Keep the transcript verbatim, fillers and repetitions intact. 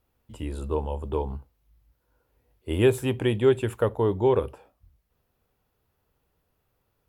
идите из дома в дом. И если придете в какой город,